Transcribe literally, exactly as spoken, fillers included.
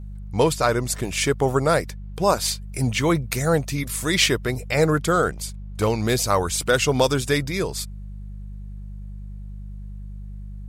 Most items can ship overnight. Plus, enjoy guaranteed free shipping and returns. Don't miss our special Mother's Day deals.